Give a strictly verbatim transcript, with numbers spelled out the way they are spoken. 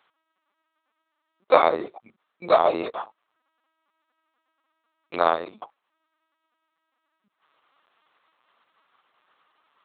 ده حقيقة، ده حقيقة، ده حقيقة.